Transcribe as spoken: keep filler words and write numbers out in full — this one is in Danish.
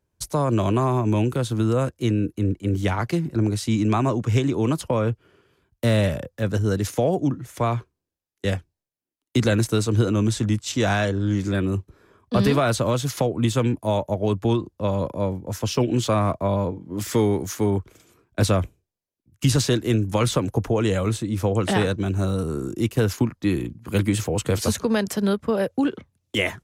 præster, nonner og munke og så videre en, en, en jakke, eller man kan sige en meget, meget ubehagelig undertrøje af, af hvad hedder det, foruld fra, ja, et eller andet sted, som hedder noget med Cilicia eller et eller andet. Og mm. det var altså også for ligesom at, at råde bod og, og, og forsone sig og få, få, altså, give sig selv en voldsom korporlig ærgelse i forhold til, ja. at man havde, ikke havde fulgt de religiøse forskrifter. Så skulle man tage noget på af uld? Ja,